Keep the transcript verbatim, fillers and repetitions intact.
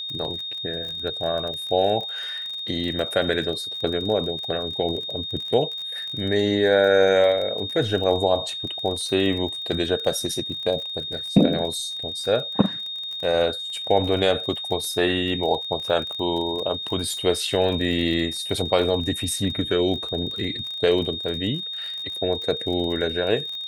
Donc, euh, j'attends un enfant et ma femme, elle est dans ce troisième mois, donc on a encore un peu de temps. Mais euh, en fait, j'aimerais avoir un petit peu de conseils, vous qui avez déjà passé cette étape, peut-être l'expérience dans ça. Euh, tu pourrais me donner un peu de conseils, me raconter un peu, un peu des situations, des situations par exemple difficiles que tu as eu, comme, et- t'as eu dans ta vie et comment tu as pu la gérer?